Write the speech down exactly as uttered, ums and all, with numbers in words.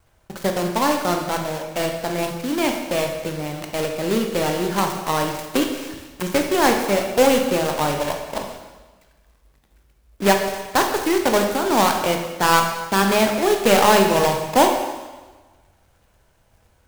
Tutkimukset on paikantanut, että meidän kinesteettinen, eli liike- ja lihasaisti, niin se sijaitsee oikealla aivolohkolla. Ja tästä syystä voi sanoa, että tämä meidän oikea aivolohko